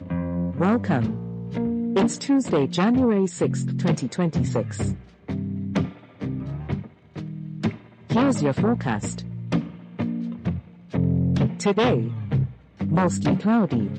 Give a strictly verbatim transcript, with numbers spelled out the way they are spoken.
Welcome. It's Tuesday, January sixth, twenty twenty-six. Here's your forecast. Today, mostly cloudy.